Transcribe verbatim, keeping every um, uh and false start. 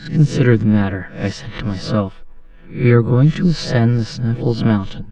Consider the matter, I said to myself. We are going to ascend the Sniffles Mountain.